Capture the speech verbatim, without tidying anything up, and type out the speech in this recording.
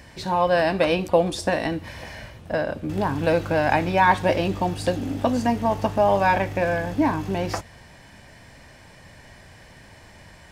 Ze hadden en bijeenkomsten en uh, ja, leuke eindejaarsbijeenkomsten. Dat is denk ik wel toch wel waar ik uh, ja, het meest